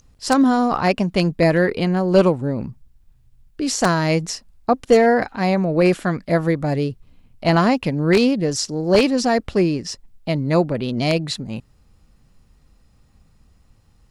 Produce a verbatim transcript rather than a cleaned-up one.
Somehow I can think better in a little room. Besides, up there I am away from everybody, and I can read as late as I please, and nobody nags me.